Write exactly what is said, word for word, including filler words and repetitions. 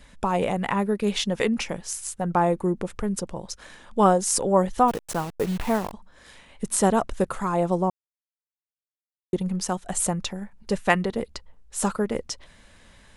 by an aggregation of interests than by a group of principles, was, or thought itself, in peril. It set up the cry of alarm, constituting himself a center, defended it, succored it.